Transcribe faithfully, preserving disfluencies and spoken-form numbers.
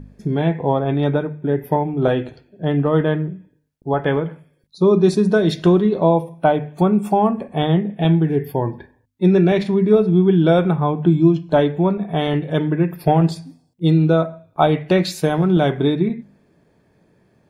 Mac or any other platform like Android and whatever. So this is the story of type one font and embedded font. In the next videos we will learn how to use type one and embedded fonts in the iText seven library.